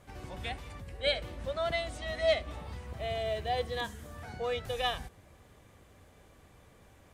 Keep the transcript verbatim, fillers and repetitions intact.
OK？ でこの練習で、えー、大事なポイントが